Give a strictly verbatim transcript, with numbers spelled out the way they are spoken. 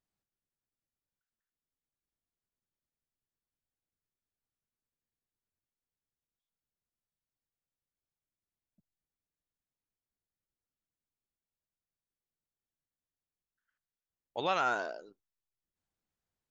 والله انا